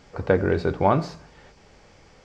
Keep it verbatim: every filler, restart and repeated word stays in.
categories at once.